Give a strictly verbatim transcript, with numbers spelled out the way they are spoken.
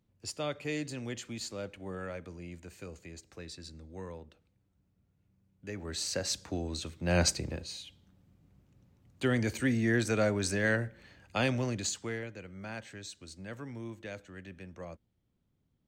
The stockades in which we slept were, I believe, the filthiest places in the world. They were cesspools of nastiness. During the three years that I was there, I am willing to swear that a mattress was never moved after it had been brought.